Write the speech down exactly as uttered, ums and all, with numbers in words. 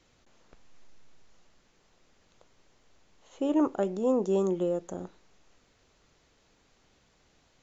фильм один день лета